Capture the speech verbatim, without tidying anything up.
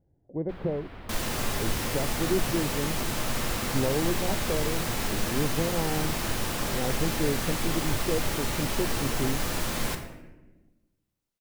with a coach. They stuck with his vision, slowly got better as years went on, and I think there's something to be said for consistency.